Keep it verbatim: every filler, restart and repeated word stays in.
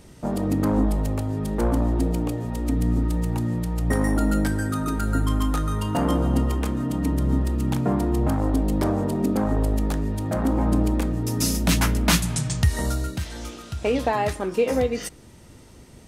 Hey you guys, I'm getting ready to